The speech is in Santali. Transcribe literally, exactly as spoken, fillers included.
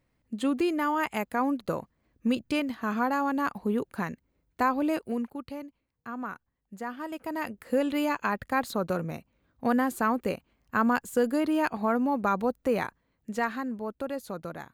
ᱡᱩᱫᱤ ᱱᱟᱣᱟ ᱮᱠᱟᱣᱩᱱᱴ ᱫᱚ ᱢᱤᱫᱴᱟᱝ ᱦᱟᱦᱟᱲᱟᱣᱟᱱᱟᱜ ᱦᱩᱭᱩᱜ ᱠᱷᱟᱱ, ᱛᱟᱦᱚᱞᱮ ᱩᱱᱠᱩ ᱴᱷᱮᱱ ᱟᱢᱟᱜ ᱡᱟᱦᱟᱸ ᱞᱮᱠᱟᱱᱟᱜ ᱜᱷᱟᱹᱞ ᱨᱮᱭᱟᱜ ᱟᱴᱠᱟᱨ ᱥᱚᱫᱚᱨ ᱢᱮ, ᱚᱱᱟ ᱥᱟᱣᱛᱮ ᱟᱢᱟᱜ ᱥᱟᱹᱜᱟᱹᱭ ᱨᱮᱭᱟᱜ ᱦᱚᱲᱢᱚ ᱵᱟᱵᱚᱫ ᱛᱮᱭᱟᱜ ᱡᱟᱦᱟᱱ ᱵᱚᱛᱚᱨᱮ ᱥᱚᱫᱚᱨᱟ ᱾